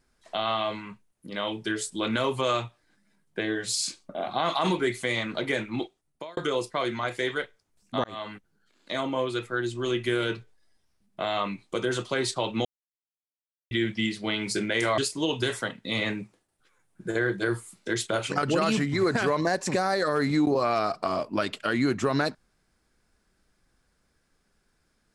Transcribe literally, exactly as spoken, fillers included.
Um, you know, there's Lenovo. There's uh, I'm a big fan. Again, Barbell is probably my favorite. Right. Um, Elmo's I've heard is really good. Um, but there's a place called Mo- do these wings, and they are just a little different, and they're they're they're special. Now, Josh, you- are you a drumettes guy, or are you uh, uh like are you a drumette?